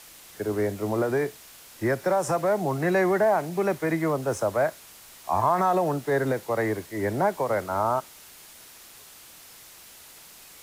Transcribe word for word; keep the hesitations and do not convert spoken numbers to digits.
கிருபை என்றும் உள்ளது. தியத்ரா சபை முன்னிலை விட அன்புல பெருகி வந்த சபை. ஆனாலும் உன் பேரில் குறை இருக்கு. என்ன குறைனா